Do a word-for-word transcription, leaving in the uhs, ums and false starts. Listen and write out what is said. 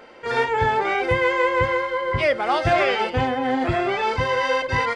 Eh, balance!